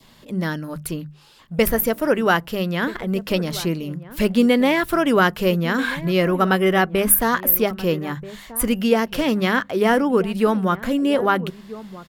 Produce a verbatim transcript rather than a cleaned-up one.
na noti. Mbeca cia bũrũri wa Kenya nĩ Kenya shilling. Bengi nene ya bũrũri wa Kenya nĩyo ĩrũgamagĩrĩra mbeca cia Kenya. Ciringi ya Kenya yarugũririo mwaka-inĩ wa